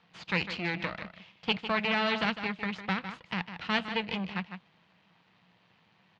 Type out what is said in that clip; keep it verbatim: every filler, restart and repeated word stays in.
straight to your door. Take forty dollars off your first box at positive impact